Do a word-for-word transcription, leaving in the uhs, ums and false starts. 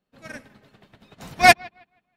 Corre.